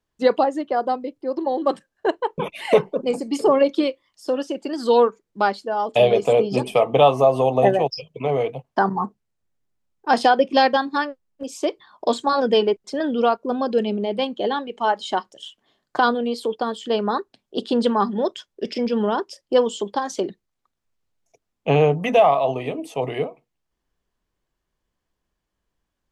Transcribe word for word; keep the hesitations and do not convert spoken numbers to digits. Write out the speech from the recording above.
Yapay zekadan bekliyordum, olmadı. Neyse, bir sonraki soru setini zor başlığı altında Evet evet isteyeceğim. lütfen. Biraz daha zorlayıcı Evet, olacak. Bu ne böyle? tamam. Aşağıdakilerden hangisi Osmanlı Devleti'nin duraklama dönemine denk gelen bir padişahtır? Kanuni Sultan Süleyman, ikinci. Mahmut, üçüncü. Murat, Yavuz Sultan Selim. Ee, bir daha alayım soruyu.